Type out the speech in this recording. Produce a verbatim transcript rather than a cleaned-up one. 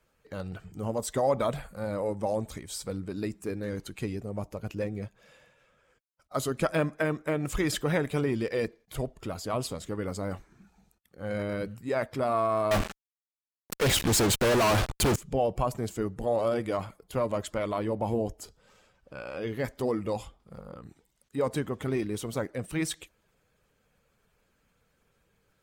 en, nu har han varit skadad och vantrivs väl lite nere i Turkiet, när han varit där rätt länge. Alltså en, en, en frisk och hel Khalili är toppklass i allsvenskan, vill jag säga. Eh, jäkla explosiv spelare, tuff, bra passningsfot, bra öga, tvåvägsspelare, jobbar hårt, eh, i rätt ålder. Eh, jag tycker Khalili, som sagt, en frisk